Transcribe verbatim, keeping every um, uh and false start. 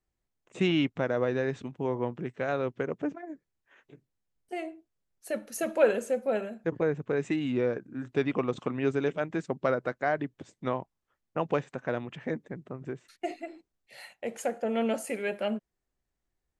Sí, para bailar es un poco complicado, pero pues eh, Sí, se, se puede, se puede. se puede, se puede, sí. Eh, te digo, los colmillos de elefante son para atacar y pues no, no puedes atacar a mucha gente, entonces. Exacto, no nos sirve tanto.